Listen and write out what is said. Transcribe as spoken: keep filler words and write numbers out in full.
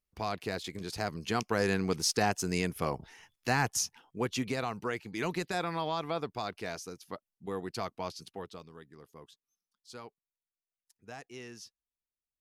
podcast, you can just have them jump right in with the stats and the info. That's what you get on Breaking B. You don't get that on a lot of other podcasts. That's where we talk Boston sports on the regular, folks. So that is